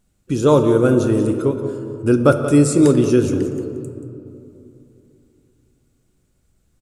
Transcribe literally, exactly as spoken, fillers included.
Episodio evangelico del battesimo di Gesù.